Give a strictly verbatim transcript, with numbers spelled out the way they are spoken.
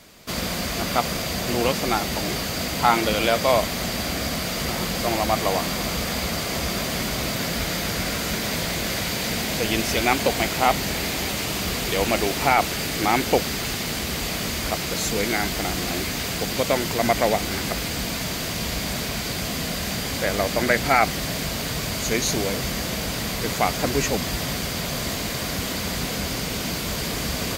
นะครับดูลักษณะของทางเดินแล้วก็ต้องระมัดระวังได้ยินเสียงน้ำตกไหมครับเดี๋ยวมาดูภาพน้ำตกครับจะสวยงามขนาดไหนผมก็ต้องระมัดระวังนะครับแต่เราต้องได้ภาพสวยๆไปฝากท่านผู้ชม